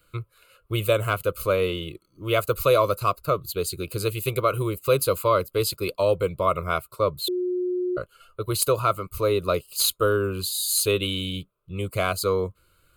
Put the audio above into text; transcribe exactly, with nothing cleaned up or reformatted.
we then have to play we have to play all the top clubs, basically, because if you think about who we've played so far, it's basically all been bottom half clubs. Like, we still haven't played like Spurs, City, Newcastle,